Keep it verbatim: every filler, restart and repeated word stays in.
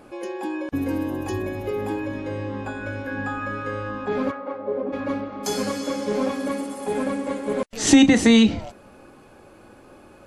C T C